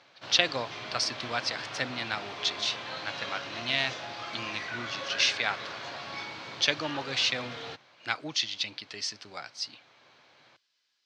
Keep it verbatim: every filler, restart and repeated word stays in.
czego ta sytuacja chce mnie nauczyć na temat mnie, innych ludzi czy świata. Czego mogę się nauczyć dzięki tej sytuacji.